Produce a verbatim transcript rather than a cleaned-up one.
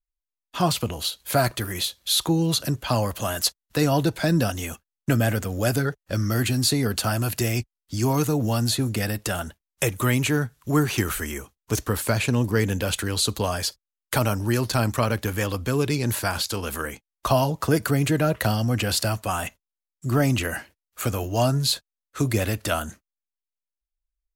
Hospitals, factories, schools, and power plants, they all depend on you. No matter the weather, emergency, or time of day, you're the ones who get it done. At Grainger, we're here for you with professional-grade industrial supplies. Count on real-time product availability and fast delivery. Call, click Grainger dot com, or just stop by. Grainger, for the ones who get it done.